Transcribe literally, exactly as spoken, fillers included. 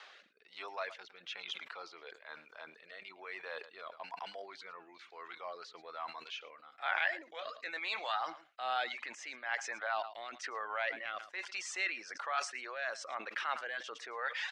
your life has been changed because of it, and, and in any way that, you know, I'm, I'm always going to root for, regardless of whether I'm on the show or not. All right. Well, in the meanwhile, uh, you can see Max and Val on tour right now. fifty cities across the U S on the Confidential Tour.